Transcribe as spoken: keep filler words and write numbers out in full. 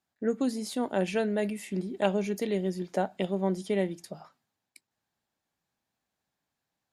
L'opposition à John Magufuli a rejeté les résultats et revendiqué la victoire.